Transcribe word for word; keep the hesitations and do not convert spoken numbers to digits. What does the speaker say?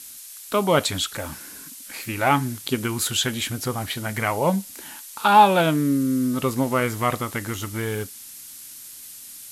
To była ciężka chwila, kiedy usłyszeliśmy, co nam się nagrało, ale rozmowa jest warta tego, żeby